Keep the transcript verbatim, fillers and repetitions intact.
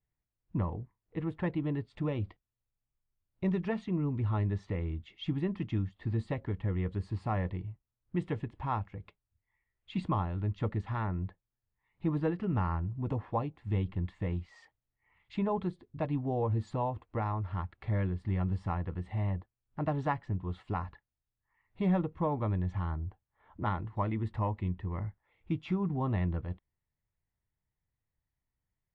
No, it was twenty minutes to eight. In the dressing room behind the stage she was introduced to the secretary of the society, Mister Fitzpatrick. She smiled and shook his hand. He was a little man with a white vacant face. She noticed that he wore his soft brown hat carelessly on the side of his head, and that his accent was flat. He held a programme in his hand, and while he was talking to her he chewed one end of it.